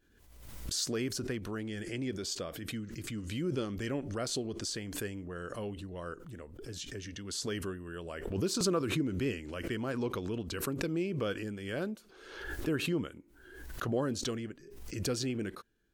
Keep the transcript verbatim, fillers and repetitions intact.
slaves that they bring in, any of this stuff, if you if you view them, they don't wrestle with the same thing where, oh, you are, you know, as as you do with slavery, where you're like, well, this is another human being. Like, they might look a little different than me, but in the end, they're human. Comorans don't even, it doesn't even occur